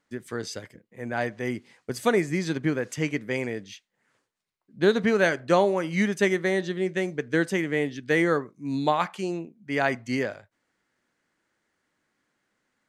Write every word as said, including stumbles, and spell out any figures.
for a second. And I, they, what's funny is these are the people that take advantage. They're the people that don't want you to take advantage of anything, but they're taking advantage. They are mocking the idea